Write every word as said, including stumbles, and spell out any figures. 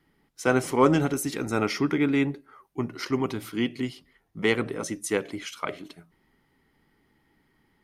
Seine Freundin hatte sich an seiner Schulter gelehnt und schlummerte friedlich, während er sie zärtlich streichelte.